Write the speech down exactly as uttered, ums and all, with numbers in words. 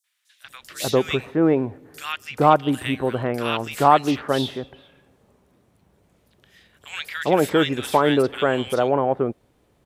about pursuing godly people to hang around, godly friendships. I want to encourage you to find those friends, but I want to also